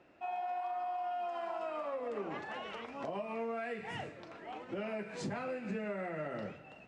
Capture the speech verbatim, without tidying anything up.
All right, the challenger